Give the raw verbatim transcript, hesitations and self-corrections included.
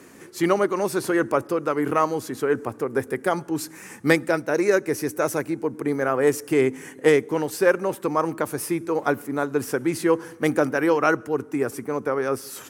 Si no me conoces, soy el pastor David Ramos y soy el pastor de este campus. Me encantaría que si estás aquí por primera vez, que eh, conocernos, tomar un cafecito al final del servicio. Me encantaría orar por ti, así que no te vayas